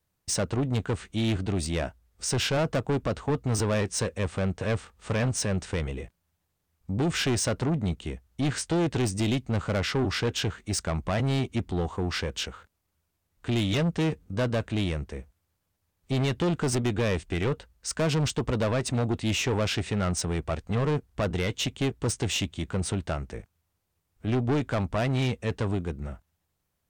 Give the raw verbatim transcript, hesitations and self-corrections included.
сотрудников и их друзья. В США такой подход называется эф энд эф – Friends and Family. Бывшие сотрудники, их стоит разделить на хорошо ушедших из компании и плохо ушедших. Клиенты, да-да, клиенты. И не только забегая вперед, скажем, что продавать могут еще ваши финансовые партнеры, подрядчики, поставщики, консультанты. Любой компании это выгодно.